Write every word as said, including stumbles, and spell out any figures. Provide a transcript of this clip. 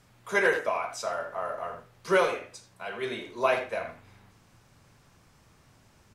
Critter thoughts are, are, are brilliant. I really like them.